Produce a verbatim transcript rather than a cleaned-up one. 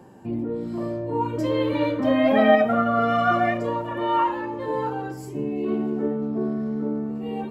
Und in die